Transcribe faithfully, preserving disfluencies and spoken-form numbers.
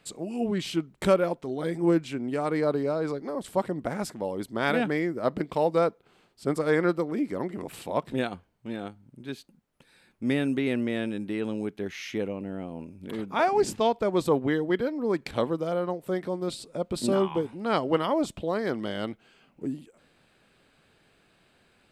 So, oh, we should cut out the language and yada, yada, yada. He's like, no, it's fucking basketball. He's mad yeah. at me. I've been called that since I entered the league. I don't give a fuck. Yeah, yeah. Just men being men and dealing with their shit on their own. It, I always thought that was a weird – we didn't really cover that, I don't think, on this episode. No. But, no, when I was playing, man,